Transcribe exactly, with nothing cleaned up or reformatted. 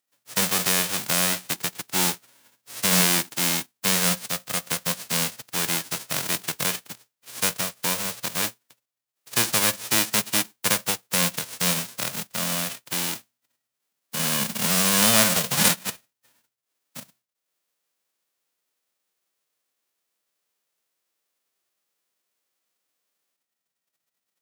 sem poder ajudar e fica, tipo, sem meio que tendo a sua própria consciência por isso, sabe? Tipo, acho que, de certa forma, só vai, você só vai se sentir prepotente, assim, sabe? Então, acho que hum, não é bom.